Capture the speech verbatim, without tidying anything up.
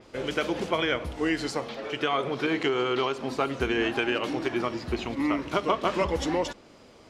Mais t'as beaucoup parlé là. Oui, c'est ça. Tu t'es raconté que le responsable, il t'avait raconté des indiscrétions, tout mmh. ça. Toi, quand tu manges...